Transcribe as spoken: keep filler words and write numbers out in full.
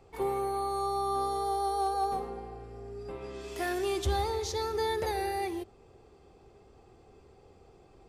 当你转身的那一